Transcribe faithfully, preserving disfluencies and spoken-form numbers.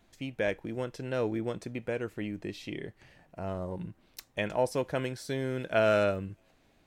feedback. We want to know. We want to be better for you this year. Um, and also coming soon, um,